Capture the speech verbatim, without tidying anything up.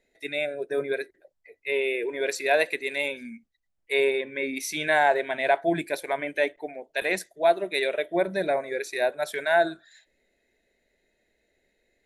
tiene de univers eh, universidades que tienen eh, medicina de manera pública, solamente hay como tres, cuatro que yo recuerde, la Universidad Nacional,